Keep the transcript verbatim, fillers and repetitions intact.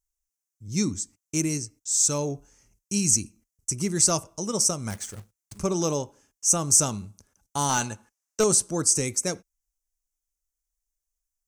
use. It is so easy to give yourself a little something extra, to put a little some some on those sports takes that